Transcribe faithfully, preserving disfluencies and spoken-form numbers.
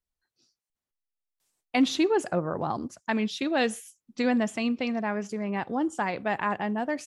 And she was overwhelmed. I mean, she was doing the same thing that I was doing at one site, but at another